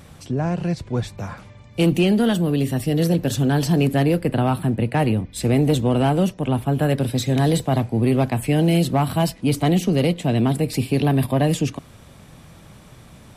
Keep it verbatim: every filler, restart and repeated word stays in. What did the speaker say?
La respuesta. Entiendo las movilizaciones del personal sanitario que trabaja en precario. Se ven desbordados por la falta de profesionales para cubrir vacaciones, bajas y están en su derecho, además de exigir la mejora de sus